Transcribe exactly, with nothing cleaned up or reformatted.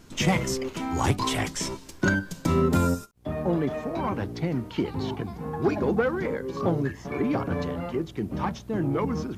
Checks like checks. Only four out of ten kids can wiggle their ears. Only three out of ten kids can touch their noses